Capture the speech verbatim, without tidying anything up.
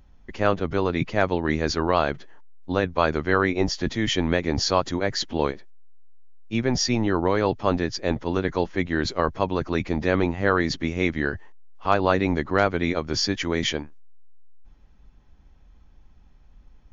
accountability cavalry has arrived, led by the very institution Meghan sought to exploit. Even senior royal pundits and political figures are publicly condemning Harry's behavior, highlighting the gravity of the situation.